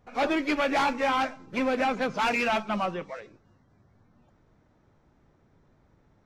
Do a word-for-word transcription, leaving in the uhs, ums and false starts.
कद्र की वजह की वजह से सारी रात नमाजें पढ़ेंगे।